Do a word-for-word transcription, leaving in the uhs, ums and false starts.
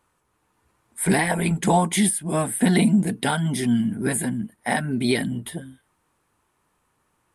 Flaring torches were filling the dungeon with an ambient.